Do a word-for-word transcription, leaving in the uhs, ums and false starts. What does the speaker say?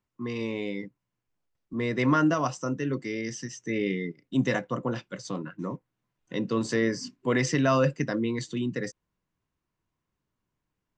me, me demanda bastante lo que es este, interactuar con las personas, ¿no? Entonces, por ese lado es que también estoy interesado